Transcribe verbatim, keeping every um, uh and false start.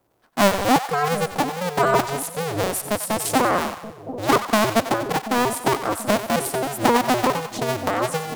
Ainda causa comunidades e risco social, de acordo com a proposta As Refeições da Cooperativa